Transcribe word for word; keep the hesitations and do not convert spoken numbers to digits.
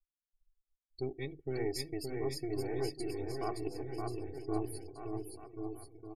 To increase his popularity in public,